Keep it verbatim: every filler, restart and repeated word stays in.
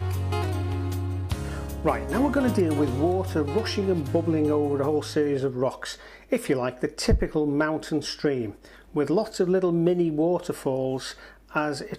Right, now we're going to deal with water rushing and bubbling over a whole series of rocks, if you like, the typical mountain stream, with lots of little mini waterfalls as it